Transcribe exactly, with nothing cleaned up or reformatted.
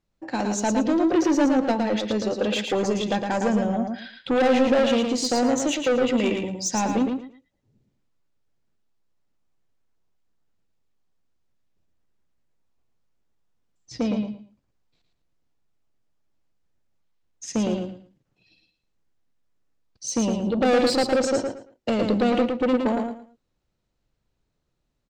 casa, sabe? Tu não precisa anotar o resto das outras coisas da casa, não. Tu ajuda a gente só nessas coisas mesmo, sabe? Sim, sim, sim. Do banheiro só precisa. É, do banheiro por enquanto.